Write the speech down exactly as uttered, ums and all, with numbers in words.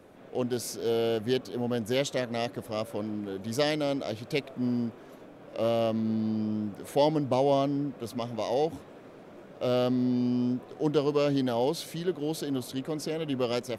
Und es äh, wird im Moment sehr stark nachgefragt von Designern, Architekten, ähm, Formenbauern, das machen wir auch. Ähm, und darüber hinaus viele große Industriekonzerne, die bereits